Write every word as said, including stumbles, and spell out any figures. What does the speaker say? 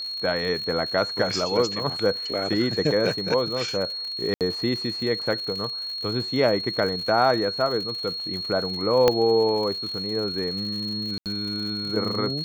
te, te la cascas pues la voz, lastima, ¿no? O sea, claro. Sí, te quedas sin voz, ¿no? O sea, eh, sí, sí, sí, exacto, ¿no? Entonces sí, hay que calentar, ya sabes, ¿no? O sea, pues, inflar un globo, estos sonidos de... Mm, de